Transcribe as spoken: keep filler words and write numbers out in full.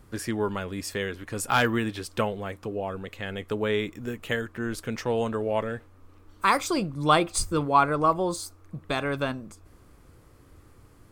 let's see where my least favorite is, because I really just don't like the water mechanic, the way the characters control underwater. I actually liked the water levels better than